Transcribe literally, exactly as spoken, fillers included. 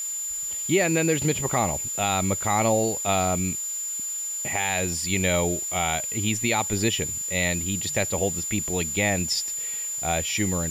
Yeah, and then there's Mitch McConnell. Uh, McConnell um, has, you know, uh, he's the opposition, and he just has to hold his people against uh, Schumer and